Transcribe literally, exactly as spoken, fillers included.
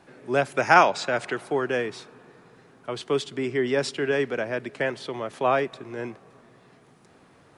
left the house after four days. I was supposed to be here yesterday, but I had to cancel my flight, and then